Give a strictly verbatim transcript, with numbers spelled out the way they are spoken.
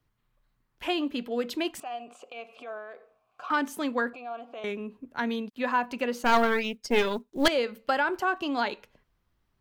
paying people, which makes sense if you're constantly working on a thing. I mean, you have to get a salary to live, but I'm talking like